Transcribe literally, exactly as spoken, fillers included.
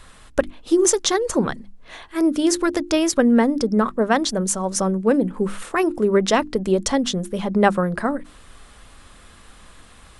But he was a gentleman, and these were the days when men did not revenge themselves on women who frankly rejected the attentions they had never encouraged.